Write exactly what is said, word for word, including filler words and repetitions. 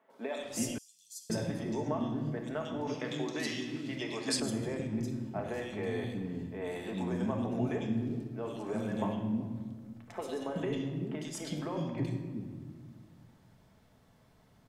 L'air de l'Athletic Goma, maintenant pour imposer une négociation directe avec euh, euh, le gouvernement congolais, notre gouvernement, il faut se demander qu'est-ce qui bloque